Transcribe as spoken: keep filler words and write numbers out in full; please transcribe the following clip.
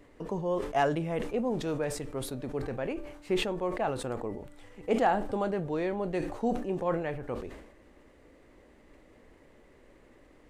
Alcohol, aldehyde এবং জৈব acid প্রস্তুতি করতে পারি সেই সম্পর্কে আলোচনা করব। এটা তোমাদের বইয়ের মধ্যে খুব ইম্পর্টেন্ট একটা টপিক।